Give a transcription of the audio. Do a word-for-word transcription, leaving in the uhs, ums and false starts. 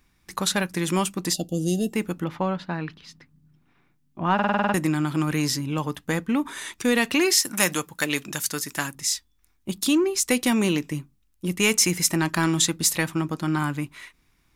Χαρακτηρισμός που της αποδίδεται η πεπλοφόρος άλκιστη. Ο Άρας δεν την αναγνωρίζει λόγω του πέπλου και ο Ηρακλής δεν του αποκαλύπτει την ταυτότητά της. Εκείνη στέκει αμίλητη, γιατί έτσι ήθιστε να κάνουν όσοι επιστρέφουν από τον Άδη.